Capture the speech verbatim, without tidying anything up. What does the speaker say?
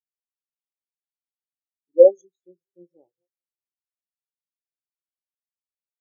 Я уже все сказал.